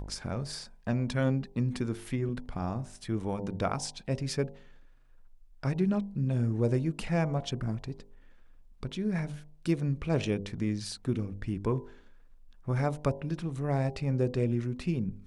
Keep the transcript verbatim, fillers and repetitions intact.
house and turned into the field path to avoid the dust, Etty said, "I do not know whether you care much about it, but you have given pleasure to these good old people, who have but little variety in their daily routine.